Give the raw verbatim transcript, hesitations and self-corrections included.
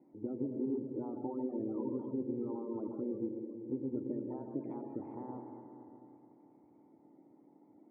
Doesn't do it uh, for you and oversleeping it along like crazy. This is a fantastic app to have.